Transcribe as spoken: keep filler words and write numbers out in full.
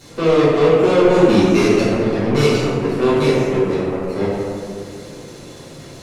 東京ボディデータコンタミネーションで表現する